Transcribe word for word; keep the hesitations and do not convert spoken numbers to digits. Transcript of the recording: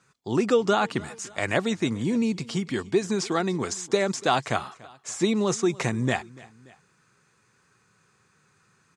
legal documents, and everything you need to keep your business running with Stamps dot com. Seamlessly connect.